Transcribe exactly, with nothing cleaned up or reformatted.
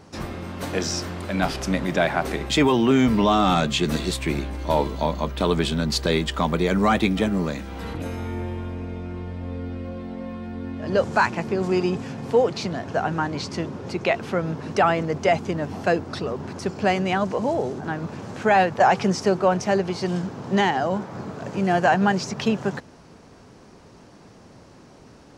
is enough to make me die happy. She will loom large in the history of, of, of television and stage comedy and writing generally. I look back, I feel really fortunate that I managed to, to get from dying the death in a folk club to playing the Albert Hall. And I'm proud that I can still go on television now, you know, that I managed to keep a